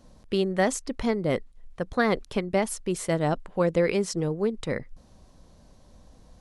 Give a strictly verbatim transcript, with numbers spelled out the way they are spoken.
Being thus dependent, the plant can best be set up where there is no winter.